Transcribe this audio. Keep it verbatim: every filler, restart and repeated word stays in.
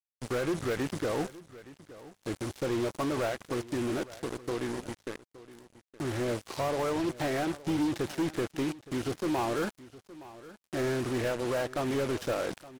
breaded, ready to go. They've been setting up on the rack for a few minutes, so the coating will be fixed. We have hot oil in the pan, heating to three fifty, use a thermometer, and we have a rack on the other side.